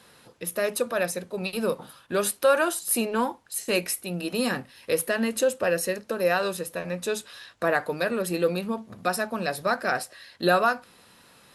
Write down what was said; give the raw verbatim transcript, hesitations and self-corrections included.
Está hecho para ser comido. Los toros, si no, se extinguirían. Están hechos para ser toreados, están hechos para comerlos. Y lo mismo pasa con las vacas. La vaca